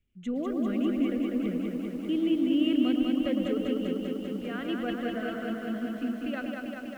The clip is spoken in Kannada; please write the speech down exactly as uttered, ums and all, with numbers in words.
ಜೋರ್ ಮಣಿ ಬೀಳುತ್ತೆ, ಇಲ್ಲಿ ನೀರ್ ಮತ್ತ ಜೊತೆ ಬ್ಯಾನಿ ಬರ್ತದ, ಚಿಂತೆ ಆಗ್ತದ.